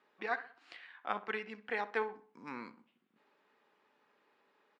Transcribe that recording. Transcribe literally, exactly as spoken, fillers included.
бях а, при един приятел, м-